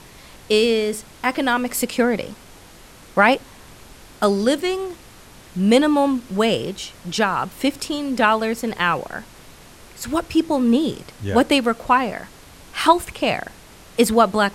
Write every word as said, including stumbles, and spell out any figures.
is economic security, right? A living minimum wage job, fifteen dollars an hour, is what people need, yeah. what they require. Healthcare is what Black